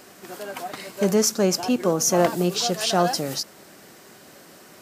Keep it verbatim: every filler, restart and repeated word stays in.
The displaced people set up makeshift shelters.